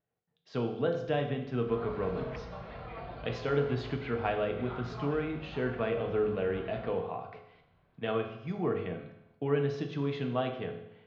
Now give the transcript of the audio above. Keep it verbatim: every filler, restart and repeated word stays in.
So let's dive into the book of Romans. I started the scripture highlight with a story shared by Elder Larry Echo Hawk. Now, if you were him, or in a situation like him,